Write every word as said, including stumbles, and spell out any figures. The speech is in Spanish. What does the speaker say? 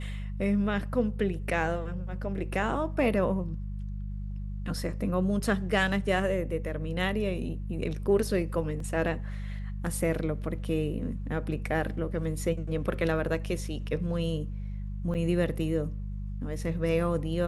Es más complicado, es más complicado, pero, o sea, tengo muchas ganas ya de, de terminar y, y- y el curso y comenzar a hacerlo, porque a aplicar lo que me enseñen, porque la verdad que sí, que es muy, muy divertido. A veces veo, Dios.